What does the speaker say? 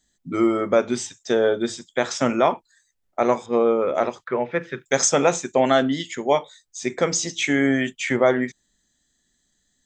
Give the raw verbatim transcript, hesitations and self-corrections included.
de, bah, de cette, euh, de cette personne-là. Alors, euh, alors qu'en fait, cette personne-là, c'est ton ami, tu vois. C'est comme si tu, tu vas lui